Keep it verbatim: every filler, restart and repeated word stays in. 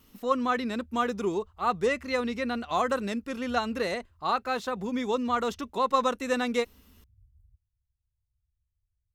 Phone ಮಾಡಿ ನೆನ್ಪ್ ಮಾಡಿದ್ರೂ ಆ ಬೇಕ್ರಿಯವ್ನಿಗೆ ನನ್ ಆರ್ಡರ್ ನೆನ್ಪಿರ್ಲಿಲ್ಲ ಅಂದ್ರೆ ಆಕಾಶ ಭೂಮಿ ಒಂದ್ ಮಾಡೋಷ್ಟು ಕೋಪ ಬರ್ತಿದೆ ನಂಗೆ.